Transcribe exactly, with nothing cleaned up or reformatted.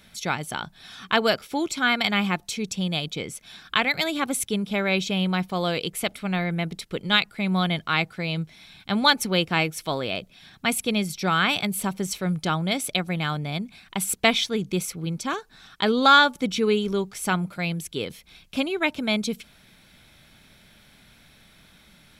Moisturizer. I work full-time and I have two teenagers. I don't really have a skincare regime I follow except when I remember to put night cream on and eye cream, and once a week I exfoliate. My skin is dry and suffers from dullness every now and then, especially this winter. I love the dewy look some creams give. Can you recommend if